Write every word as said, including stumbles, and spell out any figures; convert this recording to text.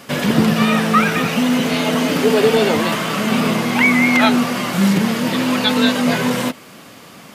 Coba coba coba. Bang, ini undang dulu.